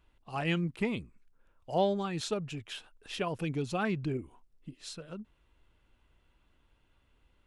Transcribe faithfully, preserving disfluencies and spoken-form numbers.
I am king. All my subjects shall think as I do, he said.